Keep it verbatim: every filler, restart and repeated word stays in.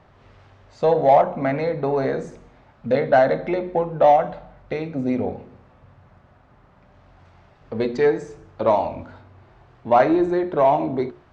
So what many do is they directly put dot, take zero, which is wrong. Why is it wrong?